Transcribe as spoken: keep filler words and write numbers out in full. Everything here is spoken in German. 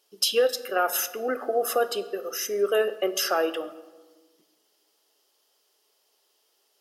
Zitiert Graf Stuhlhofer die Broschüre "Entscheidung.